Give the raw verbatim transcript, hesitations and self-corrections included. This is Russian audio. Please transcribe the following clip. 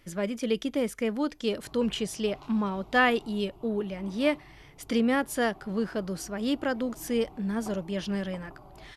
Производители китайской водки, в том числе Маотай и У Лянье, стремятся к выходу своей продукции на зарубежный рынок.